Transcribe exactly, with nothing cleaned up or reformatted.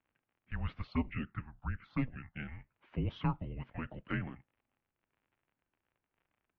He was the subject of a brief segment in Full Circle with Michael Palin.